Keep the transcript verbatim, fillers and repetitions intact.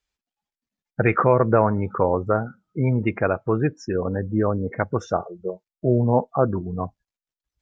Ricorda ogni cosa, indica la posizione di ogni caposaldo, uno ad uno.